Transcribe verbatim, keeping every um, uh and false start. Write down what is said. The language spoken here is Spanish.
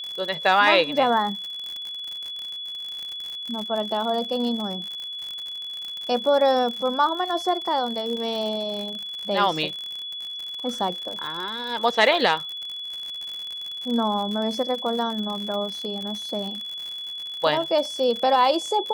¿Dónde estaba No, ya Egne? va. No, por el trabajo de Kenny no es. Es por, eh, por más o menos cerca de donde vive Daisy. Naomi. Exacto. Ah, mozzarella. No, me hubiese recordado el nombre o sí, no sé. Creo Bueno, que sí, pero ahí se